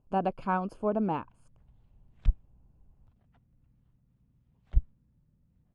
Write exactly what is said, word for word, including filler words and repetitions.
that accounts for the mask.